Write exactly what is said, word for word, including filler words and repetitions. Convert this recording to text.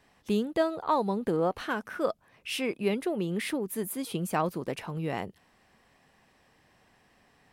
林登·奥蒙德·帕克是原住民数字咨询小组的成员。